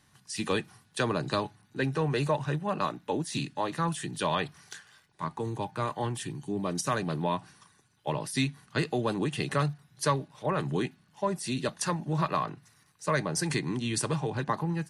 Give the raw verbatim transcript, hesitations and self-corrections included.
此舉將會能夠令到美國喺烏克蘭保持外交存在。白宮國家安全顧問沙利文話，俄羅斯喺奧運會期間就可能會開始入侵烏克蘭。沙利文星期五二月十一號喺白宮一